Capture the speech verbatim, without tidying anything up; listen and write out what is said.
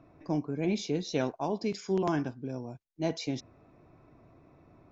Konkurrinsje sil altyd foeleinich bliuwe, net tsjin